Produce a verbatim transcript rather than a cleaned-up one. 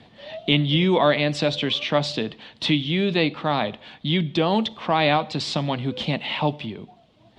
In you our ancestors trusted. To you they cried. You don't cry out to someone who can't help you.